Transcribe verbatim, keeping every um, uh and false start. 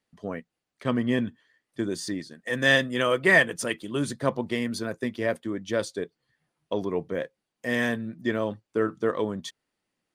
point coming in to the season. And then, you know, again, it's like you lose a couple games and I think you have to adjust it a little bit. And, you know, they're, they're oh and two.